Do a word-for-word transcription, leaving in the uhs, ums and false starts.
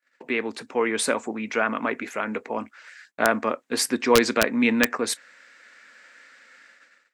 be able to pour yourself a wee dram. It might be frowned upon. Um, but it's the joys about me and Nicholas.